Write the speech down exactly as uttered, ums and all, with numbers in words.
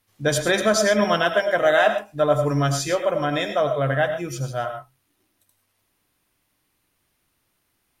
Després va ser nomenat encarregat de la formació permanent del clergat diocesà.